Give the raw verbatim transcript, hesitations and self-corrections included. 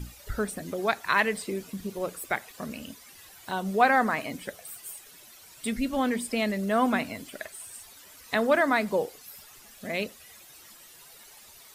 person, but what attitude can people expect from me? Um, what are my interests? Do people understand and know my interests? And what are my goals, right?